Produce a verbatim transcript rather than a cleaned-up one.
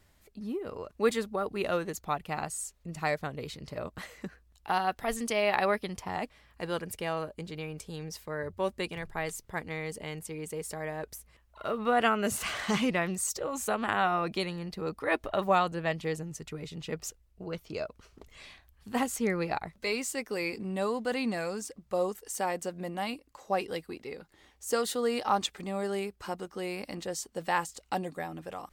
you, which is what we owe this podcast's entire foundation to. Uh, present day, I work in tech. I build and scale engineering teams for both big enterprise partners and Series A startups. But on the side, I'm still somehow getting into a grip of wild adventures and situationships with you. Thus, here we are. Basically, nobody knows both sides of midnight quite like we do. Socially, entrepreneurially, publicly, and just the vast underground of it all.